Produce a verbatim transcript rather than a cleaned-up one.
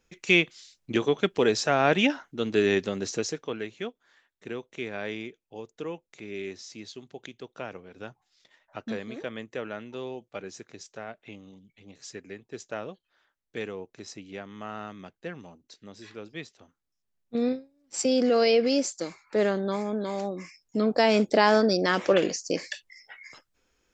que yo creo que por esa área donde, donde está ese colegio, creo que hay otro que sí es un poquito caro, ¿verdad? Ujú. Académicamente hablando, parece que está en, en excelente estado, pero que se llama McDermott. No sé si lo has visto. Mm, sí, lo he visto, pero no, no, nunca he entrado ni nada por el estilo.